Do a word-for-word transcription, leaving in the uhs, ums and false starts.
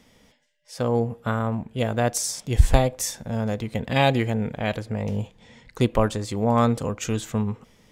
So um, yeah, that's the effect uh, that you can add. You can add as many clip arts as you want, or choose from